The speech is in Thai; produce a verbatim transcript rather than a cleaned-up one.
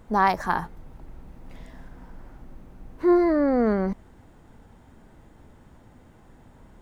ได้ค่ะฮึม